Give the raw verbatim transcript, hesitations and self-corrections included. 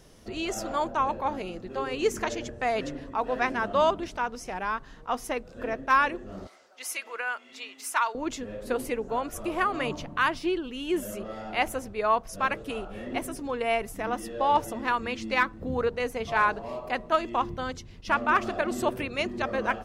Isso não está ocorrendo. Então é isso que a gente pede ao governador do estado do Ceará, ao secretário de, segura... de, de saúde, o seu Ciro Gomes, que realmente agilize essas biópsias para que essas mulheres elas possam realmente ter a cura desejada, que é tão importante. Já basta pelo sofrimento que a